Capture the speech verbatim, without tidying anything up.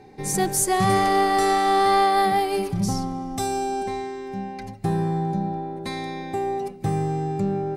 subsides.